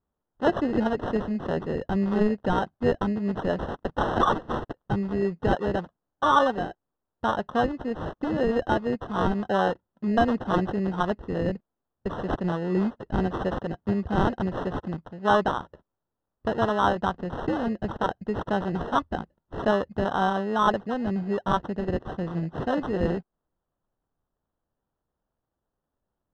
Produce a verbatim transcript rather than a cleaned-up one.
Let's do the hundred percent circuit. I'm gonna start the I'm gonna I'm gonna get rid of all of it. But according to the spirit, every time uh none of the times in the hundred period, it's just gonna loop and it's just gonna implant and it's just gonna grow back. But what a lot of doctors assume is that this doesn't happen. So there are a lot of women who after they get prison surgery